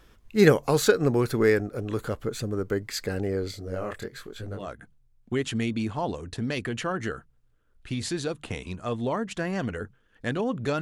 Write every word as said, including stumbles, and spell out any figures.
You know, I'll sit on the motorway and, and look up at some of the big Scanias and the Arctics, which I never... Plug, which may be hollowed to make a charger. Pieces of cane of large diameter and old gun